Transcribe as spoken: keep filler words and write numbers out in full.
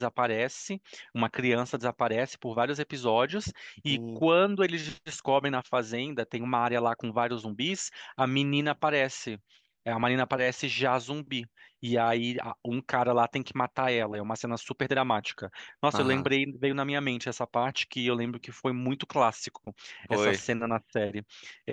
desaparece, uma criança desaparece por vários episódios, e Sim. quando eles descobrem na fazenda, tem uma área lá com vários zumbis, a menina aparece. É, a menina aparece já zumbi. E aí a- um cara lá tem que matar ela. É uma cena super dramática. Nossa, eu Aham. lembrei, veio na minha mente essa parte que eu lembro que foi muito clássico, essa Foi. cena na série.